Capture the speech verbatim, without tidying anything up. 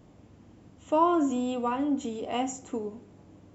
four Z one G S two